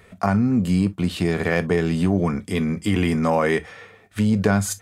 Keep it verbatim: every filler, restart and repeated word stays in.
angebliche Rebellion in Illinois, wie das